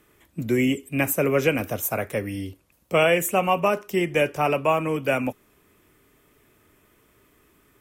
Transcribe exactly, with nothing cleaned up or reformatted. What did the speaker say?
دوی نسل وژنه ترسره کوي. په اسلام آباد کې د طالبانو د